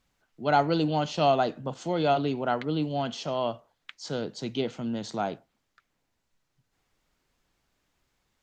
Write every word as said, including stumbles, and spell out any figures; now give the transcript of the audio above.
what I really want y'all, like, before y'all leave, what I really want y'all to, to get from this, like,